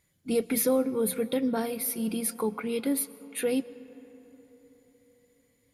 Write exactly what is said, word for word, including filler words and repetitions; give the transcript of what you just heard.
The episode was written by series co-creators Trey Parker and Jon Stewart.